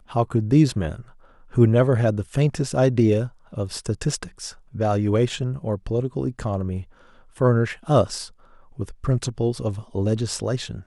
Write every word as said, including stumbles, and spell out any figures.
How could these men, who never had the faintest idea of statistics, valuation, or political economy, furnish us with principles of legislation?